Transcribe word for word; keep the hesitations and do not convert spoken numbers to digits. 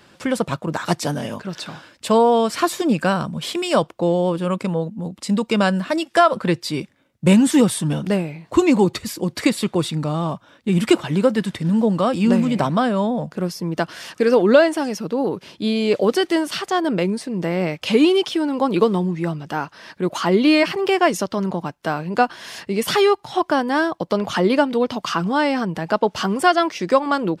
풀려서 밖으로 나갔잖아요. 그렇죠. 저 사순이가 뭐 힘이 없고 저렇게 뭐, 뭐 진돗개만 하니까 그랬지. 맹수였으면 네. 그럼 이거 어떻게, 어떻게 쓸 것인가. 이렇게 관리가 돼도 되는 건가? 이 의문이 네. 남아요. 그렇습니다. 그래서 온라인상에서도 이 어쨌든 사자는 맹수인데 개인이 키우는 건 이건 너무 위험하다. 그리고 관리에 한계가 있었던 것 같다. 그러니까 이게 사육 허가나 어떤 관리 감독을 더 강화해야 한다. 그러니까 뭐 방사장 규격만 놓고